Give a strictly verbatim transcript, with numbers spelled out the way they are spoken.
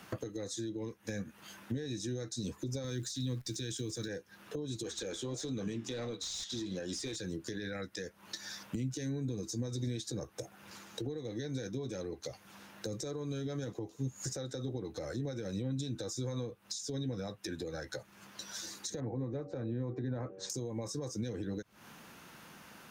はっぴゃくはちじゅうごねん、めいじじゅうはちに福沢諭吉によって提唱され、当時としては少数の民権派の知識人や為政者に受け入れられて、民権運動のつまずきの石となった。ところが現在どうであろうか。脱ア論の歪みは克服されたどころか、今では日本人多数派の思想にまでなっているではないか。しかもこの脱ア入用的な思想はますます根を広げ、